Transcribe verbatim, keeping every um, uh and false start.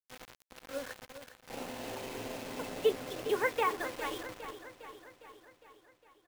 You heard that, right?